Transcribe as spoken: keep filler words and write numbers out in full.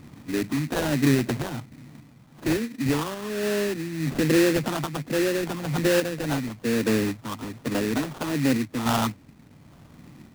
de tinta acreditación. Sí, yo eh, siempre digo que está la tapa estrella del Camino Santiago de Canarias, por, por la violencia, por,